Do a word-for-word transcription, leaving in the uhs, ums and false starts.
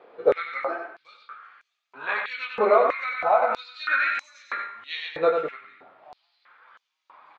लेकिन मुराद का घर मस्जिद नहीं छोड़ेंगे, ये नक्शबंदी।